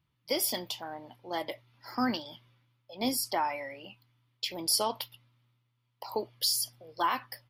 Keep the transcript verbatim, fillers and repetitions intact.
This in turn led Hearne, in his diary, to insult Pope's lack